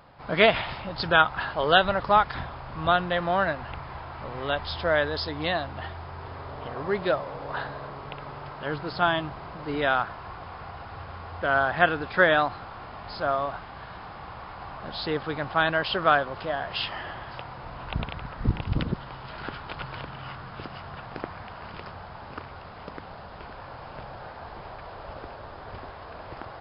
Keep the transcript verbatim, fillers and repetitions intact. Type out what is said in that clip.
Okay, it's about eleven o'clock Monday morning. Let's try this again. Here we go. There's the sign, the, uh, the head of the trail. So let's see if we can find our survival cache.